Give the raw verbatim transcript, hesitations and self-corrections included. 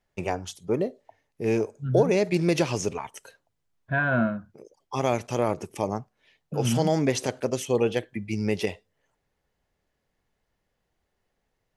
gelmişti böyle. Ee, Hı hı. Oraya bilmece hazırlardık. Ha. Arar tarardık falan. Hı O son hı. on beş dakikada soracak bir bilmece